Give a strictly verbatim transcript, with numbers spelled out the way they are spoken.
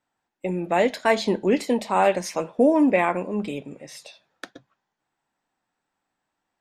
Im waldreichen Ultental, das von hohen Bergen umgeben ist.